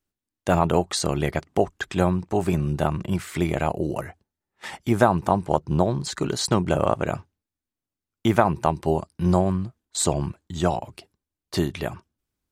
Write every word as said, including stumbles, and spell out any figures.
Den hade också legat bortglömd på vinden i flera år, i väntan på att någon skulle snubbla över den. I väntan på någon som jag, tydligen.